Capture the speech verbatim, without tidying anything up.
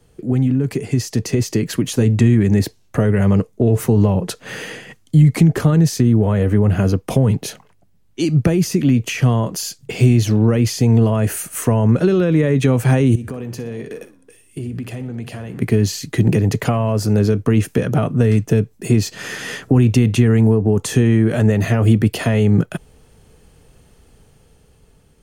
when you look at his statistics, which they do in this program an awful lot, you can kind of see why everyone has a point. It basically charts his racing life from a little early age of, hey, he got into, he became a mechanic because he couldn't get into cars, and there's a brief bit about the, the his what he did during World War Two, and then how he became